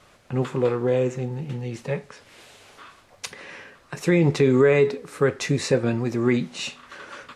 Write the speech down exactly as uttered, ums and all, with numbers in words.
an awful lot of rares in, in these decks. A three and two red for a two seven with reach.